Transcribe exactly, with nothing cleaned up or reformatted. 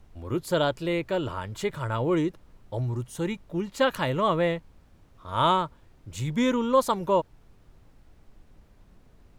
अमृतसरांतले एका ल्हानशे खाणावळींत अमृतसरी कुल्चा खायलो हांवें. हा, जीबेर उरलो सामको.